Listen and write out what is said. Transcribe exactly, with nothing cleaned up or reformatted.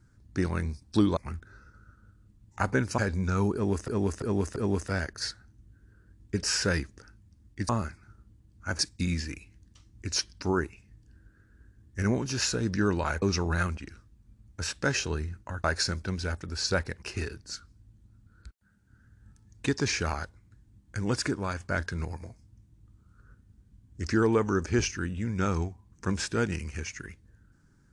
feeling blue line. I've been had no ill, ill, ill, ill effects. It's safe. It's fine. That's easy. It's free. And it won't just save your life, those around you, especially our-like symptoms after the second kids. Get the shot, and let's get life back to normal. If you're a lover of history, you know from studying history